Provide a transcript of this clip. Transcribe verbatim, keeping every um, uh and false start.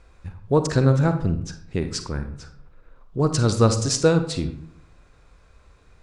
"What can have happened?" he exclaimed. "What has thus disturbed you?"